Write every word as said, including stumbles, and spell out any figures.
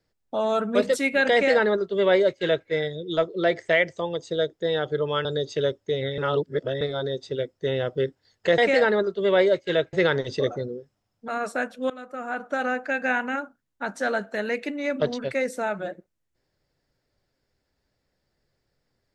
और वैसे मिर्ची करके। कैसे गाने मतलब तुम्हें भाई अच्छे लगते हैं? लाइक सैड सॉन्ग अच्छे लगते हैं या फिर रोमांस गाने अच्छे लगते हैं, नारू भरे गाने अच्छे लगते हैं, या फिर कैसे के गाने मतलब तुम्हें भाई अच्छे लगते हैं, गाने अच्छे लगते हैं तुम्हें? आ, सच बोला तो हर तरह का गाना अच्छा लगता है, लेकिन ये मूड अच्छा। के हिसाब है।